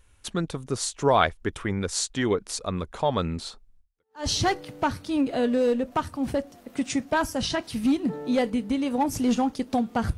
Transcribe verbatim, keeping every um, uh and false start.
of the strife between the Stuarts and the Commons. À chaque parking, euh, le, le parc en fait que tu passes, à chaque ville, il y a des délivrances, les gens qui tombent par